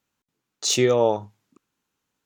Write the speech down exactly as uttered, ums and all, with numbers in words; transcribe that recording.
치어